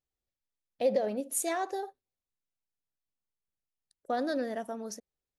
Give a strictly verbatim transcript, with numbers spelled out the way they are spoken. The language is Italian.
Ed ho iniziato quando non era famosa.